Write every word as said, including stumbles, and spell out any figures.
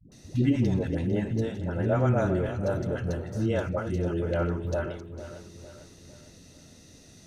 Espíritu independiente que anhelaba la libertad y pertenecía al Partido Liberal Británico.